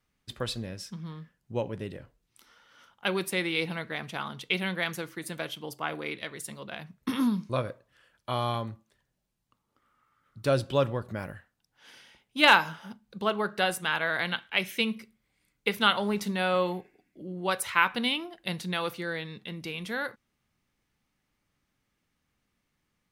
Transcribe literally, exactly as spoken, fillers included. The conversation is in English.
this person is, mm-hmm. what would they do? I would say the eight hundred gram challenge. eight hundred grams of fruits and vegetables by weight every single day. Love it. Um, does blood work matter? Yeah, blood work does matter. And I think if not only to know what's happening and to know if you're in, in danger,